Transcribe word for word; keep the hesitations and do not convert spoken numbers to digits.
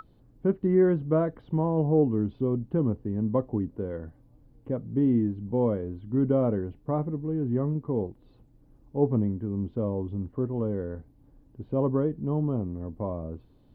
Fifty years back, small holders sowed timothy and buckwheat there, kept bees, boys, grew daughters profitably as young colts, opening to themselves in fertile air. To celebrate, no men are paused.